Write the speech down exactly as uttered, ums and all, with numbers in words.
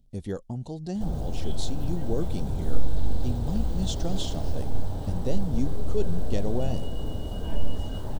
If your Uncle Daniel should see you working here, he might mistrust something, and then you couldn't get away.